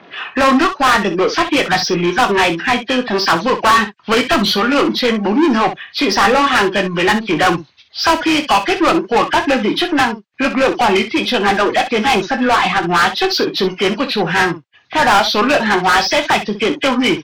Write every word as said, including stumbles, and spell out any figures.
Lô nước hoa được đội phát hiện và xử lý vào ngày hai mươi tư tháng sáu vừa qua với tổng số lượng trên bốn nghìn hộp, trị giá lô hàng gần mười lăm tỷ đồng. Sau khi có kết luận của các đơn vị chức năng, lực lượng quản lý thị trường Hà Nội đã tiến hành phân loại hàng hóa trước sự chứng kiến của chủ hàng. Theo đó, số lượng hàng hóa sẽ phải thực hiện tiêu hủy